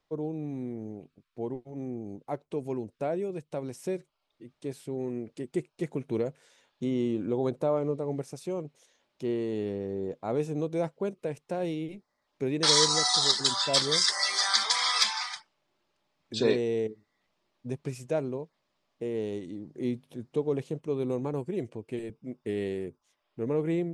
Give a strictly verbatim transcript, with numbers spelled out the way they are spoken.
por un, por un acto voluntario de establecer qué es un, qué, qué- qué es cultura. Y lo comentaba en otra conversación, que a veces no te das cuenta, está ahí, pero tiene que haber un acto voluntario Sí, de, de explicitarlo. eh, y, y t- toco el ejemplo de los hermanos Grimm, porque eh, los hermanos Grimm